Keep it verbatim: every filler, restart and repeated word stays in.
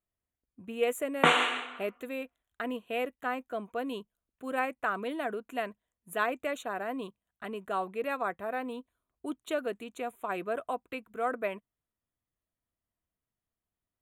BSNL, Hathway आनी हेर कांय कंपनी पुराय तामीळनाडूंतल्या जायत्या शारांनी आनी गांवगिऱ्या वाठारांनी उच्च गतीचें फायबर ऑप्टीक ब्रॉडबँड